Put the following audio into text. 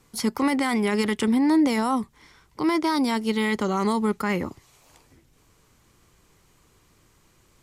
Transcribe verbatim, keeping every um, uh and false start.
제 꿈에 대한 이야기를 좀 했는데요. 꿈에 대한 이야기를 더 나눠볼까 해요.